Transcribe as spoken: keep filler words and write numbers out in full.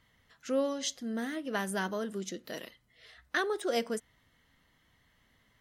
رشد، مرگ و زوال وجود داره. اما تو اکوسیستم